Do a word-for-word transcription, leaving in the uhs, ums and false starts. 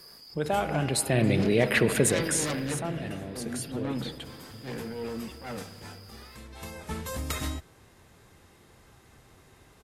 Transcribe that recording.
Without understanding the actual physics, some animals exploit.